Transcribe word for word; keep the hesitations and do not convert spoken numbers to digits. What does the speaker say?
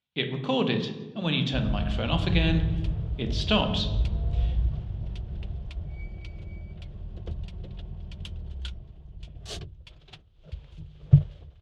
it recorded, and when you turn the microphone off again, it stopped.